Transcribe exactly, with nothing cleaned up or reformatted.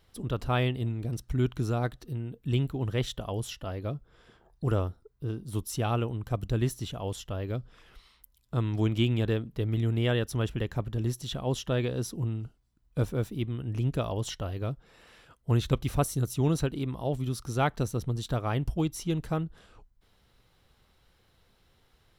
zu unterteilen in, ganz blöd gesagt, in linke und rechte Aussteiger oder äh, soziale und kapitalistische Aussteiger. Ähm, wohingegen ja der, der Millionär ja zum Beispiel der kapitalistische Aussteiger ist und Öff Öff eben ein linker Aussteiger. Und ich glaube, die Faszination ist halt eben auch, wie du es gesagt hast, dass man sich da rein projizieren kann.